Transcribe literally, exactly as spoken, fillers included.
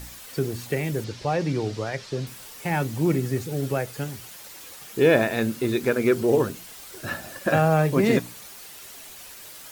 to the standard to play the All Blacks, and how good is this All Black team? Yeah, and is it going to get boring? Uh, Which yeah. Is,